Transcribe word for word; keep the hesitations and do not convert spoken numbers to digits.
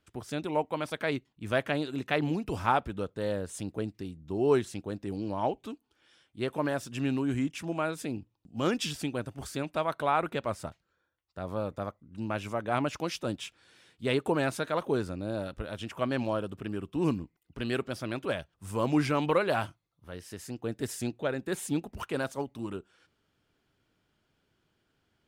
por cento e logo começa a cair. E vai caindo, ele cai muito rápido até cinquenta e dois, cinquenta e um alto, e aí começa a diminuir o ritmo, mas assim, antes de cinquenta por cento tava claro que ia passar. Tava, tava mais devagar, mas constante. E aí começa aquela coisa, né? A gente com a memória do primeiro turno, o primeiro pensamento é, vamos jambrolhar. Vai ser cinquenta e cinco, quarenta e cinco, porque nessa altura